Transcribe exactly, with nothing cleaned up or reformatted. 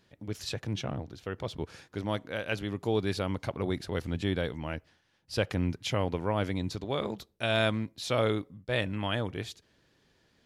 with second child. It's very possible because my uh, as we record this, I'm a couple of weeks away from the due date of my second child arriving into the world. Um, so Ben, my eldest,